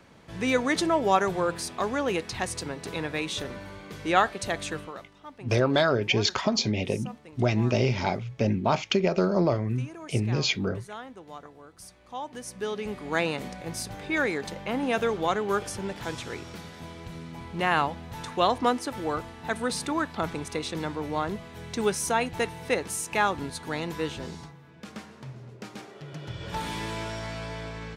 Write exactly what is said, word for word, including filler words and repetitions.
The original waterworks are really a testament to innovation. The architecture for a pumping... Their marriage is consummated when they have been left together alone in this room. Designed the waterworks called this building grand and superior to any other waterworks in the country. Now, twelve months of work have restored Pumping Station Number One to a site that fits Skowden's grand vision.